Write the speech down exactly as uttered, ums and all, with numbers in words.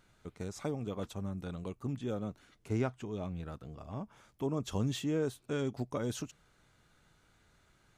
이렇게 사용자가 전환되는 걸 금지하는 계약 조항이라든가 또는 전시에 국가의 수